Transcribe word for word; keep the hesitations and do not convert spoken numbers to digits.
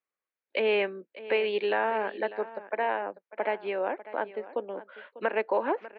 em, pedir la, la torta para, para llevar antes cuando me recojas.